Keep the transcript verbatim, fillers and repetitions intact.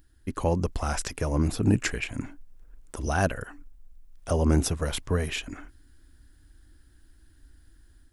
be called the plastic elements of nutrition, the latter, elements of respiration.